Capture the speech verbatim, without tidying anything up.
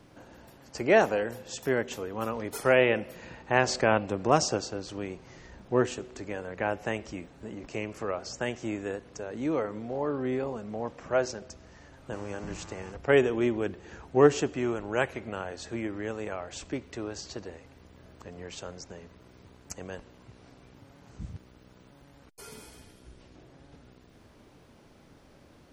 together spiritually. Why don't we pray and ask God to bless us as we worship together. God, thank you that you came for us. Thank you that uh, you are more real and more present than we understand. I pray that we would worship you and recognize who you really are. Speak to us today. In your Son's name, amen.